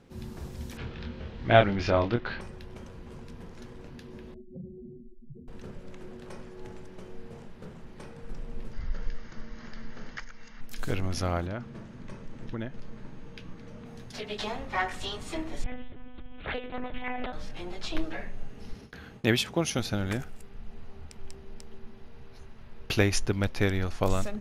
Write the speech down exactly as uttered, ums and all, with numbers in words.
Mermimizi aldık. Kırmızı hala. Bu ne? Ne biçim konuşuyorsun sen öyle ya? Place the material falan.